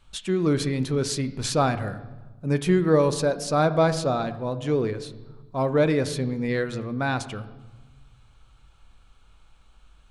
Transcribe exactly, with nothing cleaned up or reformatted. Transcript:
drew Lucy into a seat beside her, and the two girls sat side by side while Julius, already assuming the airs of a master,